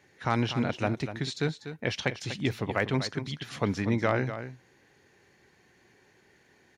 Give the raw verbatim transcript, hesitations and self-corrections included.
afrikanischen Atlantikküste erstreckt sich ihr Verbreitungsgebiet von Senegal